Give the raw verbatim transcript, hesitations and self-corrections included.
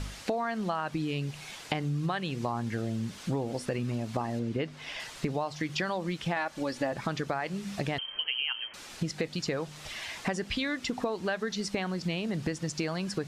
foreign lobbying and money laundering rules that he may have violated. The Wall Street Journal recap was that Hunter Biden, again, he's fifty-two, has appeared to, quote, leverage his family's name in business dealings with